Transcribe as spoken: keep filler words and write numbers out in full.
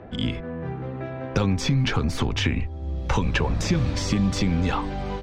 等倾城所至，碰撞匠心精酿。